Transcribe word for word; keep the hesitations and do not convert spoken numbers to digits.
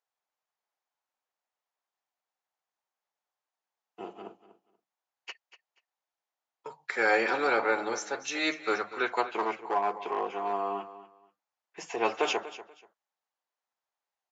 Mm-mm. Ok, allora prendo questa Jeep, c'ho pure il quattro per quattro, c'ha... Questa in realtà c'ha...